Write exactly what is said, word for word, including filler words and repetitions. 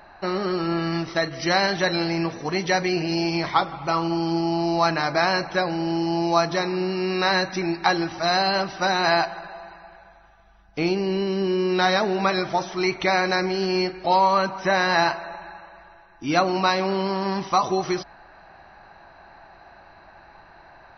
ثجاجا لنخرج به حبا ونباتا وجنات ألفافا إن يوم الفصل كان ميقاتا يوم ينفخ في